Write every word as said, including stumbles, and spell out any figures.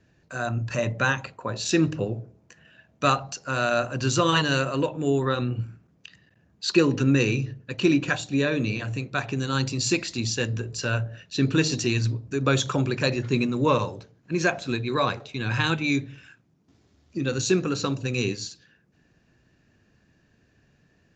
um, pared back, quite simple, but uh, a designer a lot more um, skilled than me, Achille Castiglione, I think back in the nineteen sixties, said that uh, simplicity is the most complicated thing in the world. And he's absolutely right. You know, how do you, you know, the simpler something is,